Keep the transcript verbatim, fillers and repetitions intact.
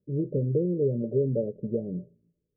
zipo mbele ya mgomba wa kijani.